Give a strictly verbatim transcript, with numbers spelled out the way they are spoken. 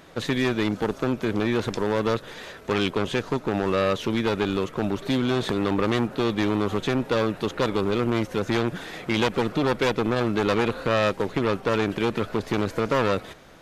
Una serie de importantes medidas aprobadas por el Consejo, como la subida de los combustibles, el nombramiento de unos ochenta altos cargos de la Administración y la apertura peatonal de la verja con Gibraltar, entre otras cuestiones tratadas.